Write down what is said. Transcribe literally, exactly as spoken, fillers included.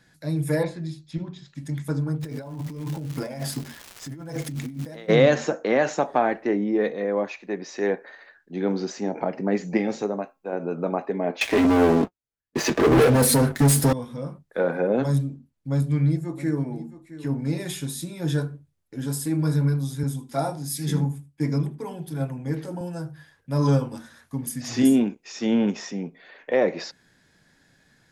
a inversa de tilts, que tem que fazer uma integral no plano complexo. Você viu, né? Que tem... essa, essa parte aí, é, eu acho que deve ser, digamos assim, a parte mais densa da, da, da matemática. Aí, esse problema. Essa questão, uhum. Uhum. Mas, mas no nível que eu, que eu mexo, assim, eu já, eu já sei mais ou menos os resultados, assim, já vou pegando pronto, né? Não meto a mão na, na lama, como se diz. Sim, sim, sim. É, isso.